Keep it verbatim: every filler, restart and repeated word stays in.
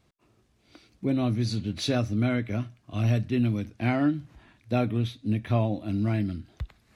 When I visited South America, I had dinner with Aaron, Douglas, Nicole and Raymond.